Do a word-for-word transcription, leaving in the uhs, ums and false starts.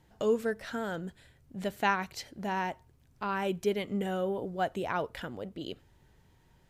overcome the fact that I didn't know what the outcome would be.